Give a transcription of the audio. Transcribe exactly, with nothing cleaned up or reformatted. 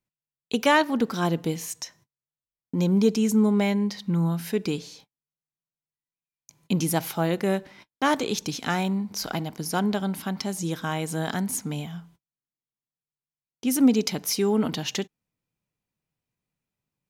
Egal wo du gerade bist, nimm dir diesen Moment nur für dich. In dieser Folge lade ich dich ein zu einer besonderen Fantasiereise ans Meer. Diese Meditation unterstützt